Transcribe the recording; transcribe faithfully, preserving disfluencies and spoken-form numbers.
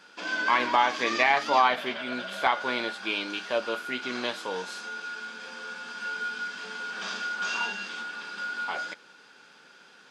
I'm Boston. That's why I freaking stopped playing this game, because of freaking missiles.